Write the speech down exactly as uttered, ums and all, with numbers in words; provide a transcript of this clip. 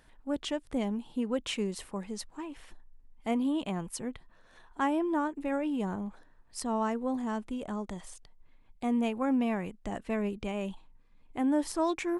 which of them he would choose for his wife. And he answered, I am not very young, so I will have the eldest. And they were married that very day. And the soldier